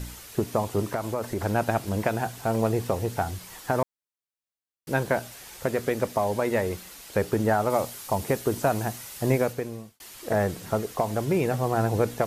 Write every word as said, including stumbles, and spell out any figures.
จุดสองศูนย์กรัมก็ สี่พัน นัดนะครับเหมือนกันนะฮะทั้งวันที่สองที่สามห้าร้อยนั่นก็ก็จะเป็นกระเป๋าใบใหญ่ใส่ปืนยาวแล้วก็กล่องเคสปืนสั้นนะฮะอันนี้ก็เป็นเอ่อกล่องดัมมี่นะประมาณนั้นผมก็จ